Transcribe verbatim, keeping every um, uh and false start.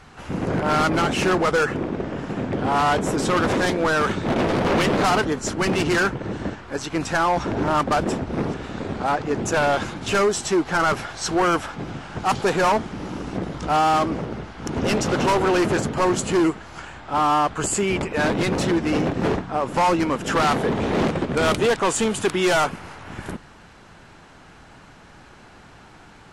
Uh, I'm not sure whether uh, it's the sort of thing where the wind caught it. It's windy here, as you can tell, uh, but uh, it uh, chose to kind of swerve up the hill um, into the cloverleaf as opposed to uh, proceed uh, into the uh, volume of traffic. The vehicle seems to be uh,